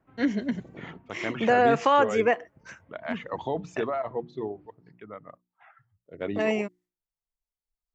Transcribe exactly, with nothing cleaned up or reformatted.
فكان ده خبيث فاضي شوية. بقى. لأ خ خُبث بقى خُبث وكده أنا غريب أوي. أيوه.